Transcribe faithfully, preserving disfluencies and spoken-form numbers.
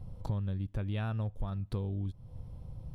con l'italiano quanto uso